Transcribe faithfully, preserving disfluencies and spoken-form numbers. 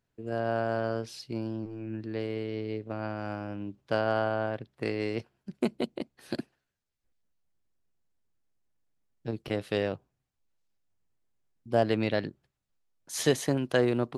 quedas sin levantarte. Uy, qué feo. Dale, mira, el